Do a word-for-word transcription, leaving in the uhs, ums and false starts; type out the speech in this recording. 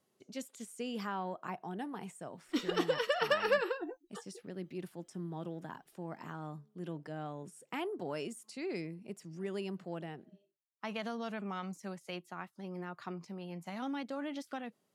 just to see how I honor myself during that time. It's just really beautiful to model that for our little girls and boys too. It's really important. I get a lot of mums who are seed cycling and they'll come to me and say, oh, my daughter just got a